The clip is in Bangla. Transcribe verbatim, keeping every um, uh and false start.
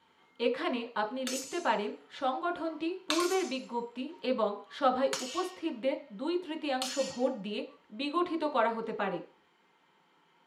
এখানে আপনি লিখতে পারেন সংগঠনটি পূর্বের বিজ্ঞপ্তি এবং সভায় উপস্থিতদের দুই তৃতীয়াংশ ভোট দিয়ে বিগঠিত করা হতে পারে।